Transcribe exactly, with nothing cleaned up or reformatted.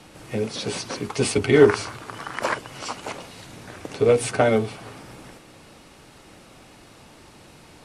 and it's just, it disappears. So that's kind of